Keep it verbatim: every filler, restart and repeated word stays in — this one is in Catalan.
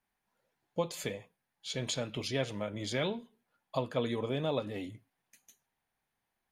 Pot fer, sense entusiasme ni zel, el que li ordena la llei.